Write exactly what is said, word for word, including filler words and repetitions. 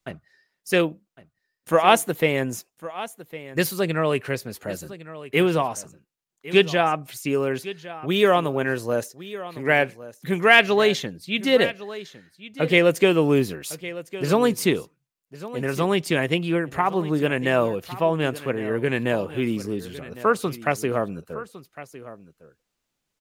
So for so, us, the fans, for us, the fans, this was like an early Christmas present. Like an early Christmas it was awesome. Present. It Good was job, awesome. Steelers. Good job. We are on the winners list. We are on the Congrat- winners list. Congratulations. You did it. Congratulations. You did okay, it. Let's go to the losers. Okay, let's go. There's the only losers. two. There's only and there's two. only two. And I think you're and probably going to know, if you follow me on Twitter, you're going to know who these losers are. The first one's Presley Harvin the third. The first one's Presley Harvin the third.